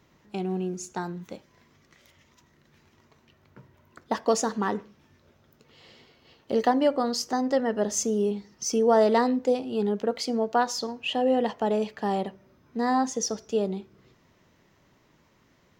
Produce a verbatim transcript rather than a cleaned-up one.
en un instante. Las cosas mal. El cambio constante me persigue. Sigo adelante y en el próximo paso ya veo las paredes caer. Nada se sostiene.